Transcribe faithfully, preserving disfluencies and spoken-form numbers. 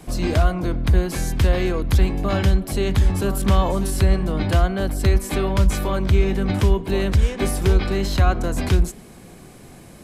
Sie angepisst, hey yo, trink mal nen Tee, setz mal uns hin und dann erzählst du uns von jedem Problem. Ist wirklich hart, das Künstler